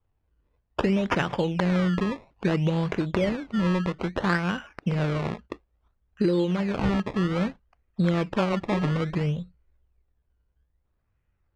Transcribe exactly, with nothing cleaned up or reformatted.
Ki me cako gangi labongo kigen malubo ki kaka nyarot lobo ma gionyo ki iye nyo poko poko me dini.